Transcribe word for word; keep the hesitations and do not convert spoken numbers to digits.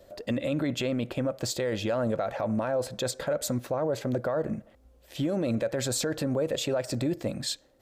An angry Jamie came up the stairs yelling about how Miles had just cut up some flowers from the garden, fuming that there's a certain way that she likes to do things.